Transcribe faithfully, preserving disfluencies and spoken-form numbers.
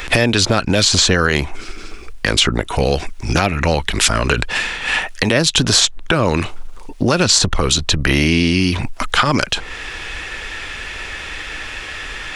"And is not necessary," answered Nicole, not at all confounded. "And as to the stone, let us suppose it to be a comet."